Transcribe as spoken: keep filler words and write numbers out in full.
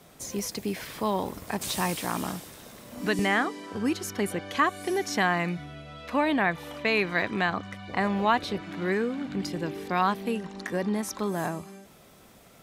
used to be full of chai drama. But now, we just place a cap in the chime, pour in our favorite milk, and watch it brew into the frothy goodness below.